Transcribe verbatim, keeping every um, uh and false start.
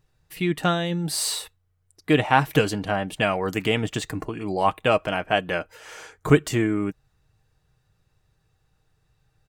a few times, a good half dozen times now, where the game is just completely locked up and I've had to quit to